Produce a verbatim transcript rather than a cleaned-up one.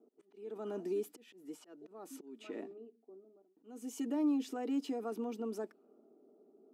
Зарегистрировано двести шестьдесят два случая. На заседании шла речь о возможном заказе